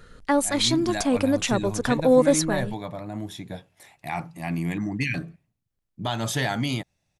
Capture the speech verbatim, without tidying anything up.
Else I shouldn't have La- taken the los, sí, trouble los to come ochenta all fue una this linda way. época para la música a, a nivel mundial. Va, no sé, a mí,